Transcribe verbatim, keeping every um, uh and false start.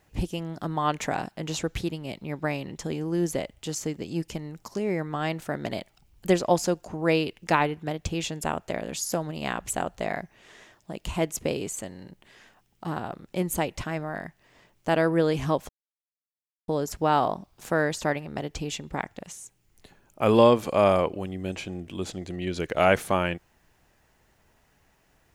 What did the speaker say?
picking a mantra and just repeating it in your brain until you lose it, just so that you can clear your mind for a minute. There's also great guided meditations out there. There's so many apps out there like Headspace and um, Insight Timer that are really helpful as well for starting a meditation practice. I love uh, when you mentioned listening to music. I find